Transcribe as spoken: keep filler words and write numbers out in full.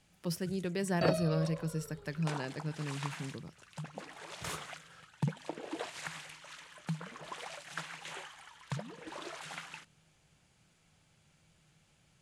v poslední době zarazilo? Řekl jsi tak takhle ne, takhle to nemůže fungovat.